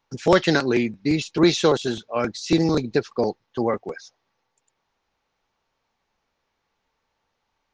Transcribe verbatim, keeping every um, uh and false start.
Unfortunately, these three sources are exceedingly difficult to work with.